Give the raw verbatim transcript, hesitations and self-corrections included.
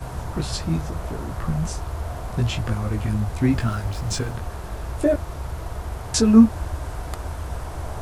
Of course, he's a fairy prince. Then she bowed again three times and said, "Fair salute."